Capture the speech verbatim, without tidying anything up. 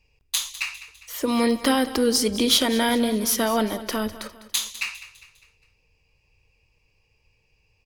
Thumuni tatu zidisha nane ni sawa na tatu.